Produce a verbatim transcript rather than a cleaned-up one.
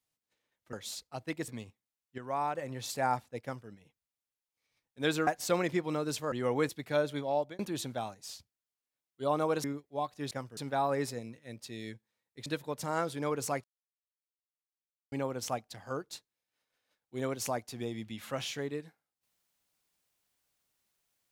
Verse, I think it's me. Your rod and your staff, they comfort me. And there's a, so many people know this verse. You are with because we've all been through some valleys. We all know what it's like to walk through some valleys and, and to difficult times. We know what it's like. We know what it's like to hurt. We know what it's like to maybe be frustrated.